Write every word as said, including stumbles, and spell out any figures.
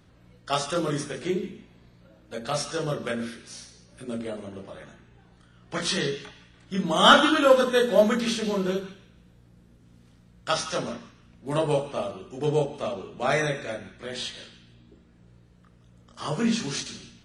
Customer is the king, the customer benefits എന്നൊക്കെയാണ് നമ്മൾ പറയുന്നത്. പക്ഷേ ഈ മാധ്യമ ലോകത്തെ കോമ്പറ്റീഷൻ കൊണ്ട് കസ്റ്റമർ, ഗുണഭോക്താവ്, ഉപഭോക്താവ്, വായനക്കാരൻ, പ്രേക്ഷകർ അവർ ശോഷിച്ചു.